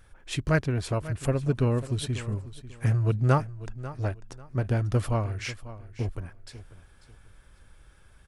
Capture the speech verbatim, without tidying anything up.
She planted herself in front of the door of Lucy's room, and would not let Madame Defarge open it.